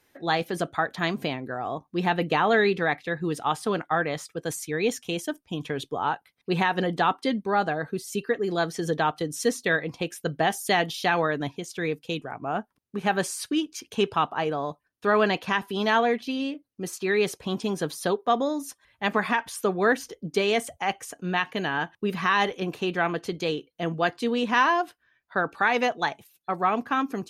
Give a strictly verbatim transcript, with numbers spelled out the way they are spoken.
life as a part-time fangirl. We have a gallery director who is also an artist with a serious case of painter's block. We have an adopted brother who secretly loves his adopted sister and takes the best sad shower in the history of K-drama. We have a sweet K-pop idol. Throw in a caffeine allergy, mysterious paintings of soap bubbles, and perhaps the worst deus ex machina we've had in K-drama to date. And what do we have? Her Private Life, a rom-com from two